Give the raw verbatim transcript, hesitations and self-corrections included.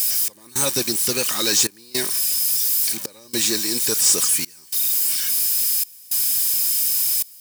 طبعا هذا بينطبق على جميع البرامج اللي انت تثق فيها.